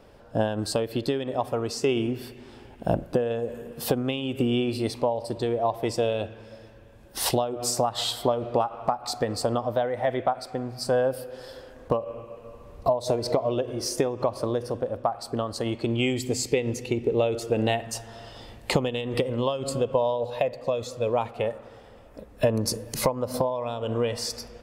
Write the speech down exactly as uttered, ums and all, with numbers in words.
Um, so if you're doing it off a receive, uh, the for me the easiest ball to do it off is a float slash float black backspin. So not a very heavy backspin serve, but also it's got a it's still got a little bit of backspin on, so you can use the spin to keep it low to the net, coming in, getting low to the ball, head close to the racket, and from the forearm and wrist